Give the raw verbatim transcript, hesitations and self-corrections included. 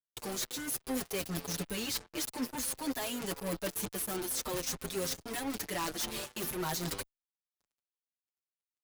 Com os quinze politécnicos do país, este concurso conta ainda com a participação das escolas superiores não integradas, enfermagem de